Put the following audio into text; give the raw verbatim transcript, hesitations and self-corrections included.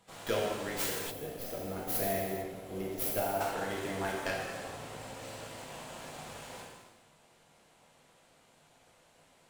don't research this. I'm not saying we need to stop or anything like that.